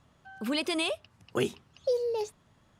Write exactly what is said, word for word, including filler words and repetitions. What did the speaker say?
Vous les tenez? Oui. Il les...